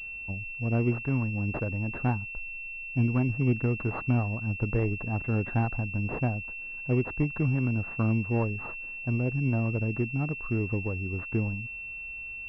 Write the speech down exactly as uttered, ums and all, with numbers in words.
what I was doing when setting a trap, and when he would go to smell at the bait after a trap had been set, I would speak to him in a firm voice, and let him know that I did not approve of what he was doing.